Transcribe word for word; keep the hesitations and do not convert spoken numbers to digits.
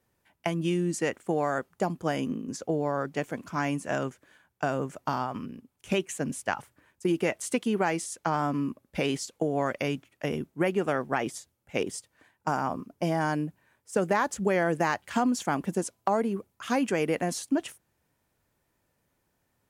and use it for dumplings or different kinds of of um, cakes and stuff. So you get sticky rice um, paste or a a regular rice paste, um, and so that's where that comes from because it's already hydrated and it's much